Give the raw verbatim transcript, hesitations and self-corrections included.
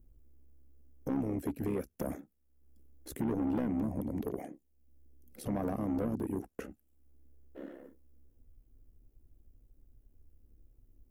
Om hon fick veta, skulle hon lämna honom då, som alla andra hade gjort.